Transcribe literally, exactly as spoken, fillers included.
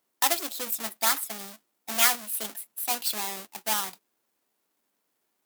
Others accused him of blasphemy, and now he seeks sanctuary abroad.